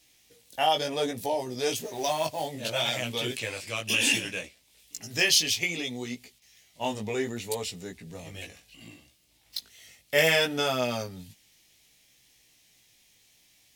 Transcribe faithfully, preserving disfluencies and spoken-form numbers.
I've been looking forward to this for a long time. And I have buddy. too, Kenneth. God bless you today. This is Healing Week on the Believer's Voice of Victory broadcast. Amen. And um,